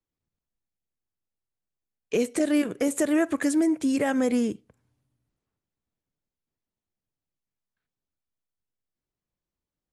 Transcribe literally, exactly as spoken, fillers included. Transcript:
Es terrible, es terrible porque es mentira, Mary.